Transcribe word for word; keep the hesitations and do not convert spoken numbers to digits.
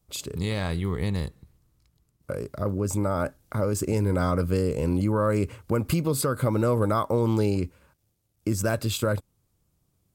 watched it. Yeah, you were in it. I, I was not. I was in and out of it, and you were already. When people start coming over, not only is that distracting